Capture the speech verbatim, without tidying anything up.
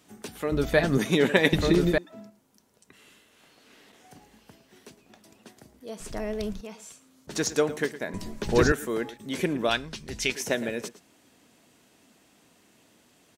From the family, right? From the fa yes, darling, yes. Just don't cook then. Order food. You can run. It takes ten minutes.